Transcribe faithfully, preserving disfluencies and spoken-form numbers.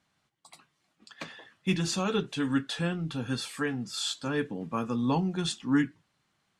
He decided to return to his friend's stable by the longest route.